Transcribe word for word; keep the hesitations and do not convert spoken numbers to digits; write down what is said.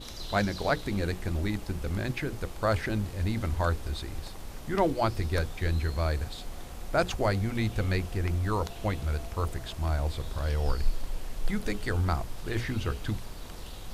By neglecting it, it can lead to dementia, depression, and even heart disease. You don't want to get gingivitis. That's why you need to make getting your appointment at Perfect Smiles a priority. If you think your mouth issues are too